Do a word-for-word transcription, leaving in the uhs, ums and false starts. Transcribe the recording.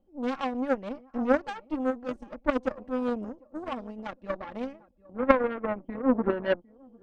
မြန်အောင်မြို့နယ်အမျိုးသားဒီမိုကရေစီအဖွဲ့ချုပ်အတွင်းရေးမှူးဦးအောင်ဝင်းကပြောပါတယ် ဒီလိုမျိုးချင်းဥပဒေနဲ့